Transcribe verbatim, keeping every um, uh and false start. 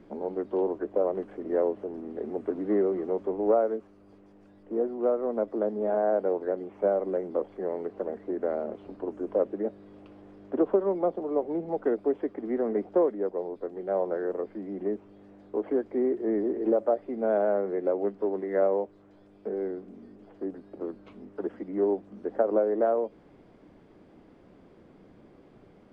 a nombre de todos los que estaban exiliados en, en Montevideo y en otros lugares, que ayudaron a planear, a organizar la invasión extranjera a su propia patria, pero fueron más o menos los mismos que después escribieron la historia cuando terminaron las guerras civiles, o sea que eh, la página del abuelo obligado eh, se prefirió dejarla de lado